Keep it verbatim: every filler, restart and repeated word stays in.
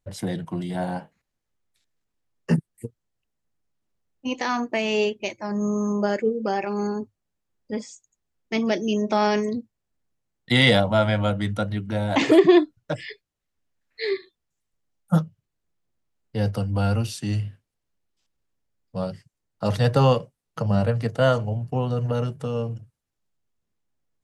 selain kuliah. Kita sampai kayak tahun baru bareng, terus main badminton. Iya ya, main badminton juga. Ya tahun baru sih. Wah, harusnya tuh kemarin kita ngumpul tahun baru tuh.